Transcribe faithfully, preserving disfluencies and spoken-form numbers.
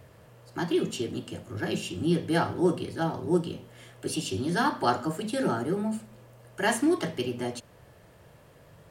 Смотри учебники, окружающий мир, биология, зоология, посещение зоопарков и террариумов, просмотр передач